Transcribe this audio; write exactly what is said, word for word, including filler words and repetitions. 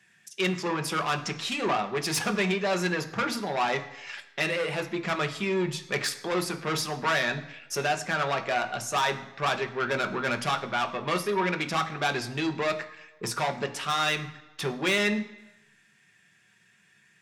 influencer on tequila, which is something he does in his personal life, and it has become a huge, explosive personal brand. So that's kind of like a, a side project we're gonna we're gonna talk about. But mostly we're gonna be talking about his new book. It's called The Time to Win.